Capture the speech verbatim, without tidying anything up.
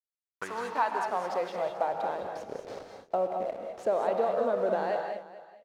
So we've had this conversation like five times. Okay, so I don't remember that.